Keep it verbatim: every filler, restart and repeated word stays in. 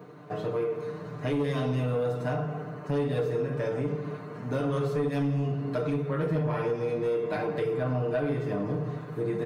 સફાઈ થઈ જાય, અન્ય વ્યવસ્થા થઈ જશે ને ત્યાંથી દર વર્ષે જેમ તકલીફ પડે છે પાણીની ને ટેન્કર મંગાવીએ છીએ અમે એ રીતે